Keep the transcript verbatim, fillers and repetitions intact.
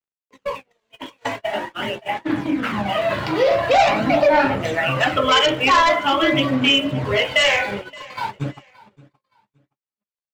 That's a lot of beautiful color nicknames right there.